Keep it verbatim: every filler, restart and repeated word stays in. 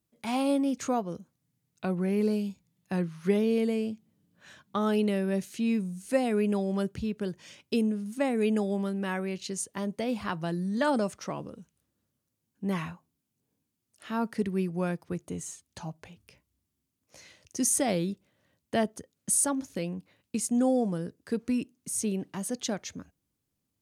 any trouble. Oh, really? Oh, really? I know a few very normal people in very normal marriages, and they have a lot of trouble. Now, how could we work with this topic? To say that something is normal could be seen as a judgment.